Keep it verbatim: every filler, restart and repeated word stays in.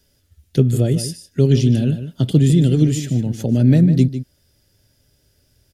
Top Vice, l'original, introduisit une révolution dans le format même des